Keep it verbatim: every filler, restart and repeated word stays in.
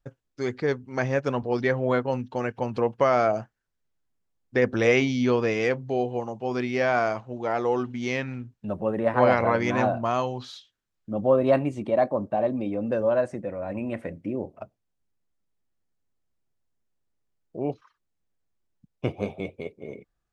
Tú es que, imagínate, no podría jugar con, con el control pa- de Play o de Xbox, o no podría jugar LOL bien, No podrías o agarrar agarrar bien el nada. mouse. No podrías ni siquiera contar el millón de dólares si te lo dan en efectivo. Uf,